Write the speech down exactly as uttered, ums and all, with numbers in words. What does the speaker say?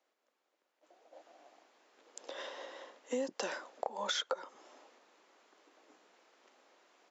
это кошка